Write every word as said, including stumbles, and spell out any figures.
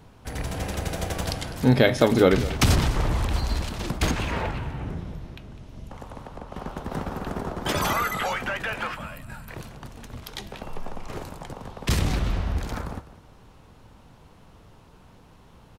Okay, someone's got him. Hardpoint identified.